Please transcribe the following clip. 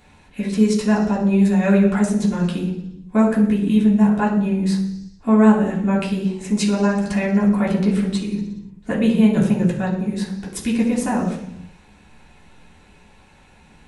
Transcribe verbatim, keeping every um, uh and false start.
If it is to that bad news I owe your presence, Marquis, welcome be even that bad news. Or rather, Marquis, since you allow that I am not quite indifferent to you, let me hear nothing of the bad news, but speak of yourself.